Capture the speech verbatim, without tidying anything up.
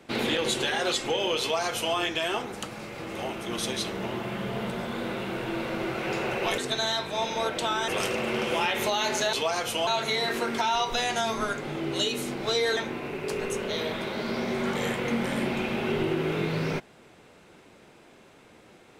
Field status quo as laps wind down. Go on, if you want to say something more. He's going to have one more time. White flags out, laps out here for Kyle Vanover. Leaf Weir. That's it.